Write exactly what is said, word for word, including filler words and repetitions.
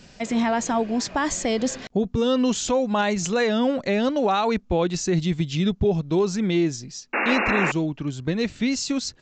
Mas em relação a alguns parceiros... O plano Sou Mais Leão é anual e pode ser dividido por doze meses. Entre os outros benefícios,